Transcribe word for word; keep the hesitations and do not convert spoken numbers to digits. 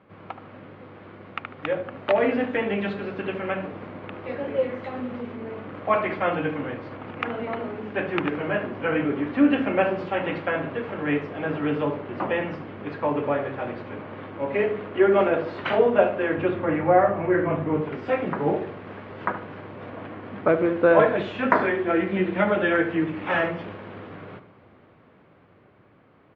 Yeah. Why is it bending just because it's a different metal? Because they expand in different ways. What expands at different rates? The two different metals. Very good. You have two different metals trying to expand at different rates, and as a result, this bends. It's called the bimetallic strip. Okay? You're going to hold that there just where you are, and we're going to go to the second row. I, I should say, now you can leave the camera there if you can't.